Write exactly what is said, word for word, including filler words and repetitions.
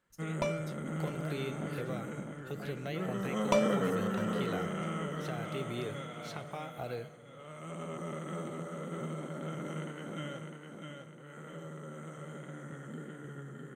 concrete एबा होख्रेमनाय अन्थाइखौ बहायनो थांखि ला जाहाथे बेयो साफा आरो